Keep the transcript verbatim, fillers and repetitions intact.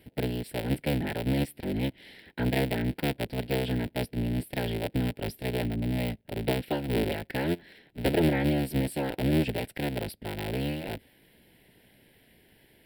pri Slovenskej národnej strane. Andrej Danko potvrdil, že na post ministra životného prostredia nominuje Rudolfa Hluliaka. V Dobrom ráne sme sa o ňom už viackrát rozprávali.